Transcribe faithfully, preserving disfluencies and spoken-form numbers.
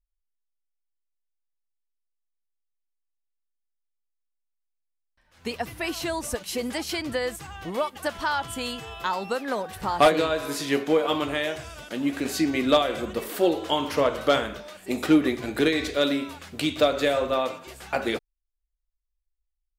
The official Sukshinder Shinders Rock the Party album launch party. Hi guys, this is your boy Aman here, and you can see me live with the full Entourage band, including Angrez Ali, Geeta Jayaldar at the